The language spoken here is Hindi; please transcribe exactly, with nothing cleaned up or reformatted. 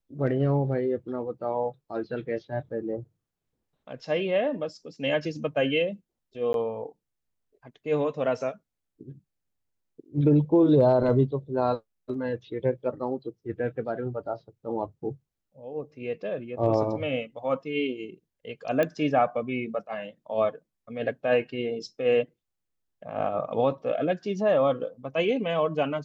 बढ़िया हो भाई। अपना बताओ, हालचाल कैसा है पहले। अच्छा ही है, बस कुछ नया चीज बताइए जो हटके हो थोड़ा सा। बिल्कुल यार, अभी तो फिलहाल मैं थिएटर कर रहा हूँ, तो थिएटर के बारे में बता सकता हूँ आपको। ओ थिएटर, ये तो सच आ, में बहुत ही एक अलग चीज आप अभी बताएं। और हमें लगता है कि इस पे आ, बहुत अलग चीज है। और बताइए, मैं और जानना